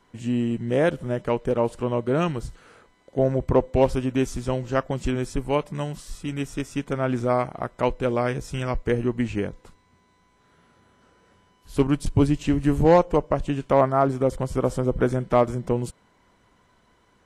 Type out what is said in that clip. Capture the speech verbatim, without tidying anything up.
de mérito, né, que é alterar os cronogramas, como proposta de decisão já contida nesse voto, não se necessita analisar a cautelar e assim ela perde objeto. Sobre o dispositivo de voto, a partir de tal análise das considerações apresentadas então nos